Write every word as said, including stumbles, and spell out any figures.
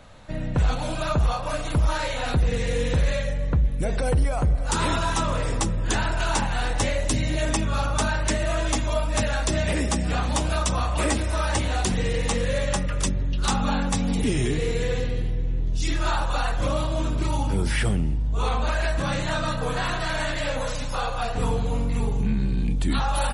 Nakadia Sean